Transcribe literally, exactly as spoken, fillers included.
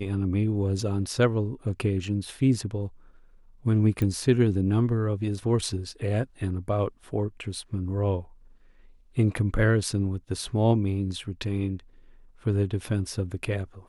the enemy was on several occasions feasible when we consider the number of his forces at and about Fortress Monroe, in comparison with the small means retained for the defense of the capital.